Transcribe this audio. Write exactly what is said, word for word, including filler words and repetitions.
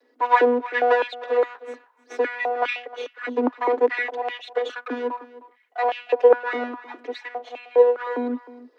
Born for most plants, certain range have been planted out in their special garden, and after the one after some years.